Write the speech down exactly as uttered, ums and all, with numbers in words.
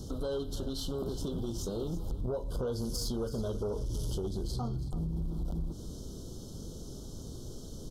A very traditional nativity scene. What presents do you reckon they brought Jesus? Um,